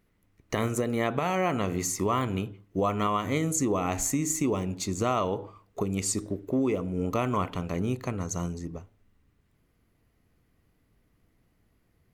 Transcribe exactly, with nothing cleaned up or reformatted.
Tanzania bara na visiwani wanawaenzi waasisi wa nchi zao kwenye sikukuu ya muungano wa Tanganyika na Zanzibar.